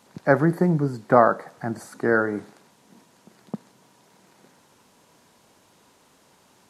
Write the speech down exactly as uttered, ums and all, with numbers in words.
Everything was dark and scary.